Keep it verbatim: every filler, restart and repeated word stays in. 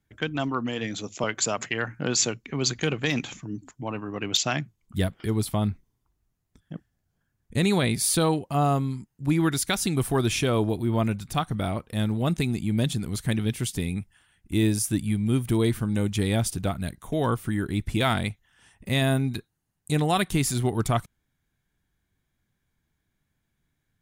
a good number of meetings with folks up here. It was a it was a good event from, from what everybody was saying. Yep, it was fun. Yep. Anyway, so um, we were discussing before the show what we wanted to talk about, and one thing that you mentioned that was kind of interesting is that you moved away from Node.js to dot net Core for your A P I, and in a lot of cases, what we're talking